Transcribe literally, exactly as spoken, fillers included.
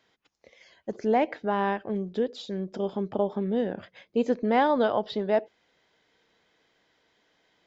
It lek waard ûntdutsen troch in programmeur, dy't it meldde op syn website.